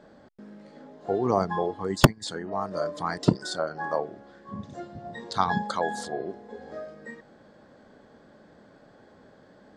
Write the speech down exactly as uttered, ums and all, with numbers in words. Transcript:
好耐無去清水灣兩塊田上路探舅父